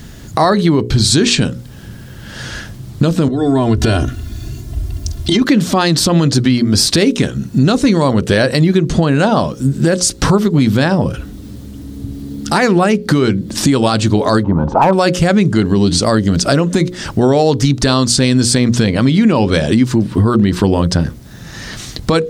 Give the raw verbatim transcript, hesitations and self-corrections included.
argue a position. Nothing wrong with that. You can find someone to be mistaken. Nothing wrong with that, and you can point it out. That's perfectly valid. I like good theological arguments. I like having good religious arguments. I don't think we're all deep down saying the same thing. I mean, you know that. You've heard me for a long time. But